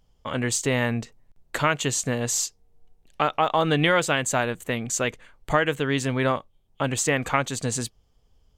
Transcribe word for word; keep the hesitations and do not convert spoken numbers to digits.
understand consciousness uh, on the neuroscience side of things. Like, part of the reason we don't understand consciousness is